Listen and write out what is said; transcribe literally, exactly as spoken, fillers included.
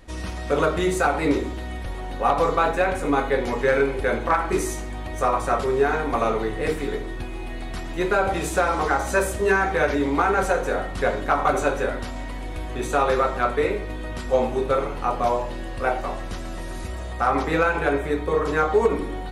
Terlebih saat ini, lapor pajak semakin modern dan praktis, salah satunya melalui e-filing. Kita bisa mengaksesnya dari mana saja dan kapan saja, bisa lewat H P, komputer, atau laptop. Tampilan dan fiturnya pun